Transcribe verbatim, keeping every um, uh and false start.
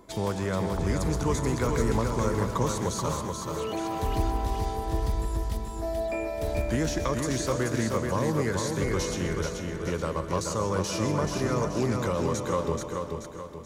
Tehnoloģijām līdz visdrosmīgākajiem atklājumiem kosmosā. Tieši akciju sabiedrība Valmieras stikla šķiedra piedāvā pasaulē šī materiāla unikālos produktus.